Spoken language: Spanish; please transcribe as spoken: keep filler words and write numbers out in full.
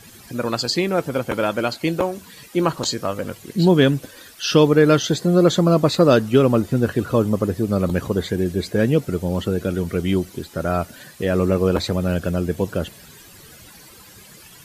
Generar un asesino, etcétera, etcétera, de las Kingdom y más cositas de Netflix. Muy bien. Sobre los estrenos de la semana pasada, yo La Maldición de Hill House me ha parecido una de las mejores series de este año, pero como vamos a dedicarle un review que estará eh, a lo largo de la semana en el canal de podcast,